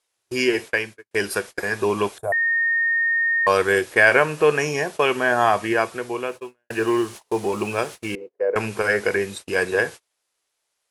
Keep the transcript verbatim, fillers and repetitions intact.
ही एक टाइम पे खेल सकते हैं, दो लोग साथ। और कैरम तो नहीं है, पर मैं हाँ अभी आपने बोला तो मैं ज़रूर उसको बोलूँगा कि कैरम का एक अरेंज किया जाए।